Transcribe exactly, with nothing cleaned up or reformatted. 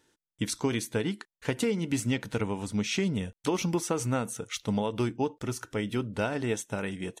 И вскоре старик, хотя и не без некоторого возмущения, должен был сознаться, что молодой отпрыск пойдет далее старой ветви.